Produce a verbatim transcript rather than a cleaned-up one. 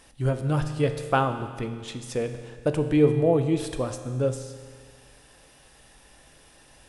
You have not yet found a thing, she said, that will be of more use to us than this.